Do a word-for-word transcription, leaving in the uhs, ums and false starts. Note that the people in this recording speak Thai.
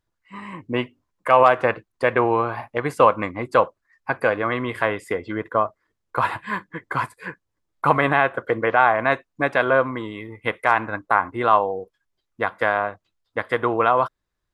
นี่ก็ว่าจะจะดูเอพิโซดหนึ่งให้จบถ้าเกิดยังไม่มีใครเสียชีวิตก็ก็ก็ก็ไม่น่าจะเป็นไปได้น่าน่าจะเริ่มมีเหตุการณ์ต่างๆที่เราอยากจะอยากจะดูแล้วว่า